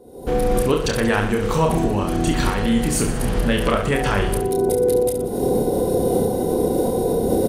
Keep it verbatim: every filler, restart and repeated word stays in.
รถจักรยานยนต์ครอบครัวที่ขายดีที่สุดในประเทศไทย